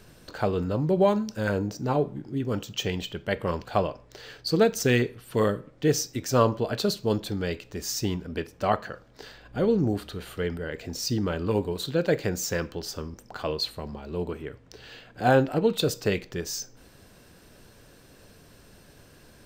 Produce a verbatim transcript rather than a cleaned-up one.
color number one, and now we want to change the background color. So let's say for this example, I just want to make this scene a bit darker. I will move to a frame where I can see my logo so that I can sample some colors from my logo here. And I will just take this